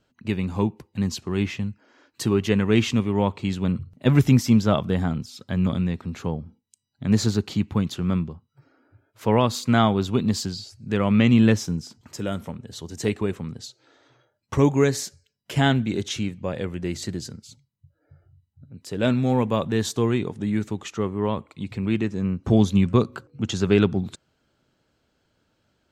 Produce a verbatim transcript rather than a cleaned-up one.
giving hope and inspiration to a generation of Iraqis when everything seems out of their hands and not in their control. And this is a key point to remember. For us now as witnesses, there are many lessons to learn from this or to take away from this. Progress can be achieved by everyday citizens. And to learn more about their story of the Youth Orchestra of Iraq, you can read it in Paul's new book, which is available